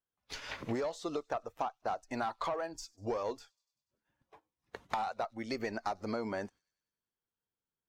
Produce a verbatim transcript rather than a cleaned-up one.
We also looked at the fact that in our current world uh, that we live in at the moment,